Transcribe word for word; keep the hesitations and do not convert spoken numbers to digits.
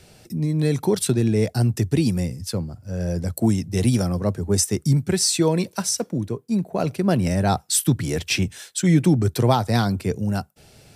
Nel corso delle anteprime, insomma, eh, da cui derivano proprio queste impressioni, ha saputo in qualche maniera stupirci. Su YouTube trovate anche una